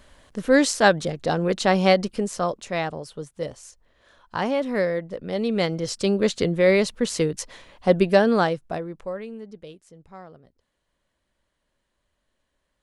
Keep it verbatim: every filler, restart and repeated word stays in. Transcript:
The first subject on which I had to consult Traddles was this. I had heard that many men distinguished in various pursuits had begun life by reporting the debates in Parliament.